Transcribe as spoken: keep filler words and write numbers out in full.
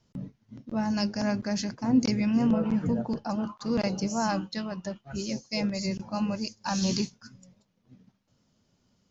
Banagaragaje kandi bimwe mu bihugu abaturage babyo badakwiye kwemererwa muri Amerika